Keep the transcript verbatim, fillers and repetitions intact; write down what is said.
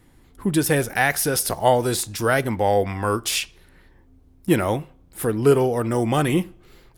who just has access to all this Dragon Ball merch, you know, for little or no money.